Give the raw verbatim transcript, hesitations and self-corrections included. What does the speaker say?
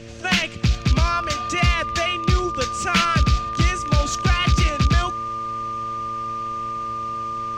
Thank mom and dad, they knew the time. Gizmo scratching milk.